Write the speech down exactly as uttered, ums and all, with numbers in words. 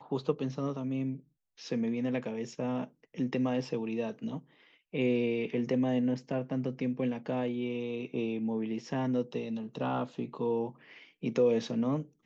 Justo pensando también, se me viene a la cabeza el tema de seguridad, ¿no? Eh, el tema de no estar tanto tiempo en la calle, eh, movilizándote en el tráfico y todo eso, ¿no?